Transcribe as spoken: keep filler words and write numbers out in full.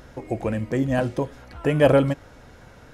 o con empeine alto tenga realmente